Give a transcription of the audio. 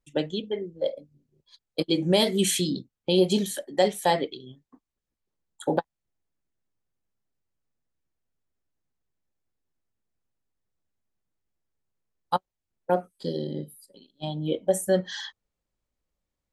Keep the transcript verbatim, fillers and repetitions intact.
مش بجيب ال- اللي دماغي فيه. هي دي الف... ده الفرق يعني. وب... جربت يعني، بس